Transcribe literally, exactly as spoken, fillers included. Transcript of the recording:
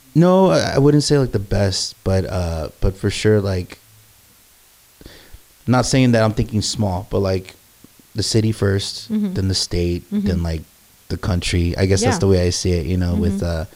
No, I wouldn't say like the best, but uh, but for sure, like, I'm not saying that I'm thinking small, but like the city first, mm-hmm. then the state, mm-hmm. then like the country. I guess yeah. that's the way I see it, you know, mm-hmm. with uh,